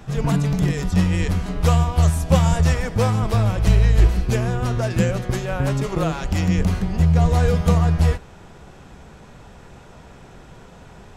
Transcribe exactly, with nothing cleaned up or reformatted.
Математик ети, Господи, помоги, не одолеют меня эти враги. Николаю Годни.